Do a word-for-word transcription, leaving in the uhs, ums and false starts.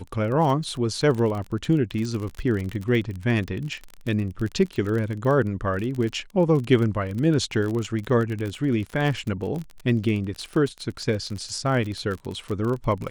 Clarence, with several opportunities of appearing to great advantage, and in particular at a garden party which, although given by a minister, was regarded as really fashionable, and gained its first success in society circles for the Republic.